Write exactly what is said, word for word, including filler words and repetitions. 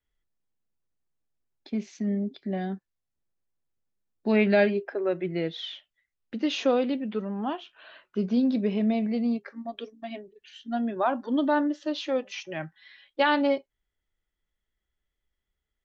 Kesinlikle. Bu evler yıkılabilir. Bir de şöyle bir durum var. Dediğin gibi hem evlerin yıkılma durumu hem de tsunami var. Bunu ben mesela şöyle düşünüyorum. Yani